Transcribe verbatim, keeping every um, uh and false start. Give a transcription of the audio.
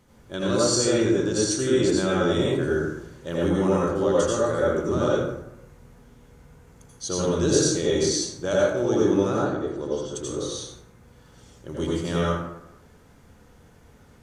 And let's say that this tree is now the anchor, and we want to pull our truck out of the mud. So in this case, that pulley will not get closer to us. And we count